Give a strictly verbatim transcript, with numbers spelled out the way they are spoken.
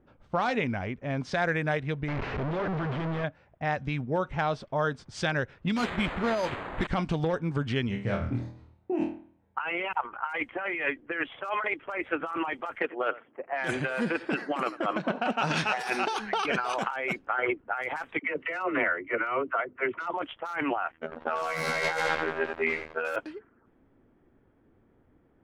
Friday night, and Saturday night he'll be in Lorton, Virginia at the Workhouse Arts Center. You must be thrilled to come to Lorton, Virginia. I am. I tell you, there's so many places on my bucket list, and uh, this is one of them. And, you know, I, I I have to get down there, you know. I, there's not much time left. So I, I have to see the...